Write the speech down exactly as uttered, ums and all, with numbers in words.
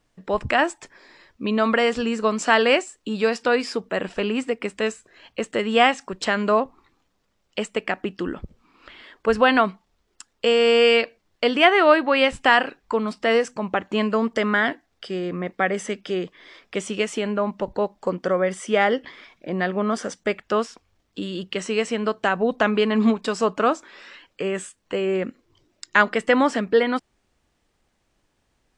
podcast. Mi nombre es Liz González y yo estoy súper feliz de que estés este día escuchando este capítulo. Pues bueno, eh, el día de hoy voy a estar con ustedes compartiendo un tema que me parece que, que sigue siendo un poco controversial en algunos aspectos y que sigue siendo tabú también en muchos otros. Este, aunque estemos en pleno